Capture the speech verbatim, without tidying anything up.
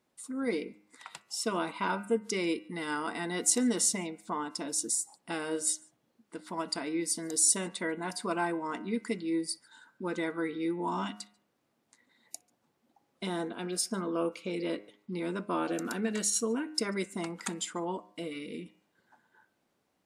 three. So I have the date now, and it's in the same font as, this, as the font I used in the center, and that's what I want. You could use whatever you want. And I'm just going to locate it near the bottom. I'm going to select everything, Control A.